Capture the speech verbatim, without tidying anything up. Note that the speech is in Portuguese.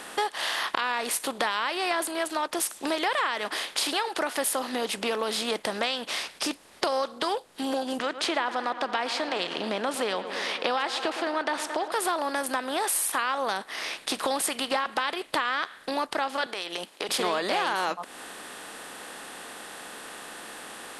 a estudar e aí as minhas notas melhoraram. Tinha um professor meu de biologia também que todo mundo tirava nota baixa nele, menos eu. Eu acho que eu fui uma das poucas alunas na minha sala que consegui gabaritar uma prova dele. Eu tirei Olha, dez.